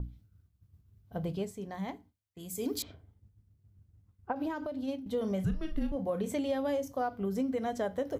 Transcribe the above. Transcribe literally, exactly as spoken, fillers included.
अब देखिए सीना है तीस इंच। अब यहाँ पर ये जो मेजरमेंट है वो बॉडी से लिया हुआ है, इसको आप लूजिंग देना चाहते हैं तो